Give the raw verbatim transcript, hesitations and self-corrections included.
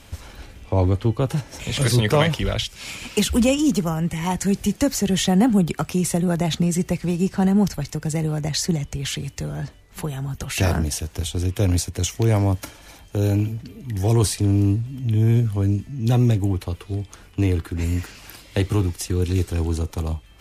hallgatókat. És köszönjük a meghívást. És ugye így van, tehát, hogy ti többszörösen nem, hogy a kész előadást nézitek végig, hanem ott vagytok az előadás születésétől folyamatosan. Természetes, ez egy természetes folyamat. Valószínű, hogy nem megoldható nélkülünk egy produkció létrehozatala.